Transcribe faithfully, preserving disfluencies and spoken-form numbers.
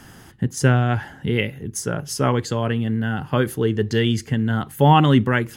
it's uh yeah, it's uh, so exciting, and uh, hopefully the D's can uh, finally break